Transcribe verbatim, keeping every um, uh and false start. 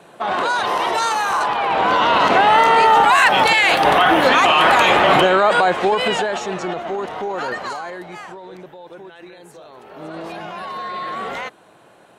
They're up by four possessions in the fourth quarter. Why are you throwing the ball towards the end zone?